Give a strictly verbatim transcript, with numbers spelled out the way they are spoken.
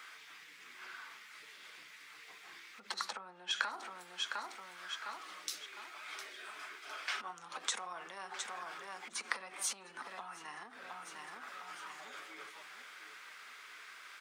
Вот устроенный шкаф, устроенный шкаф, устроенный шкаф, много chiroyli, chiroyli, dekorativniy oyna, oyna.